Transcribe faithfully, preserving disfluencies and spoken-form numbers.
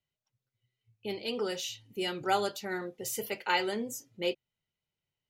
In English, the umbrella term Pacific Islands may